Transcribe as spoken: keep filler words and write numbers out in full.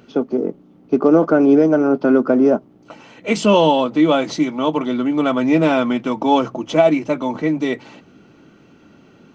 que, que conozcan y vengan a nuestra localidad. Eso te iba a decir, ¿no? Porque el domingo en la mañana me tocó escuchar y estar con gente